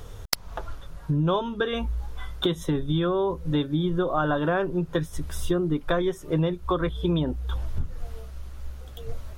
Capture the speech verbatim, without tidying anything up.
Nombre que se dio debido a la gran intersección de calles en el corregimiento.